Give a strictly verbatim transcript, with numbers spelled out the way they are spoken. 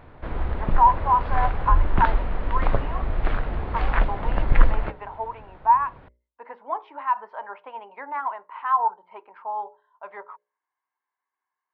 The thought process, I'm excited to free you from some beliefs that maybe have been holding you back. Because once you have this understanding, you're now empowered to take control of your career.